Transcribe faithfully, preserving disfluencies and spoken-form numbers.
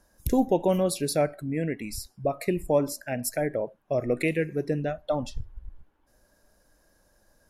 Two Poconos resort communities, Buck Hill Falls and Skytop, are located within the township.